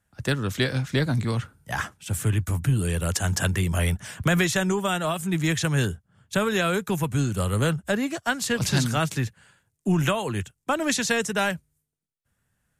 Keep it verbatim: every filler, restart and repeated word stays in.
Det har du da flere, flere gange gjort. Ja, selvfølgelig forbyder jeg dig at tage en tandem herind. Men hvis jeg nu var en offentlig virksomhed, så ville jeg jo ikke kunne forbyde dig, vel? Er det ikke ansættelsesretligt ulovligt? Hvad nu hvis jeg sagde til dig?